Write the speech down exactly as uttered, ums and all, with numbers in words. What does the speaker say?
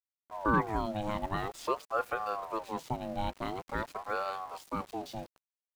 We currently have about six different individuals sitting back on the perfect round of the station.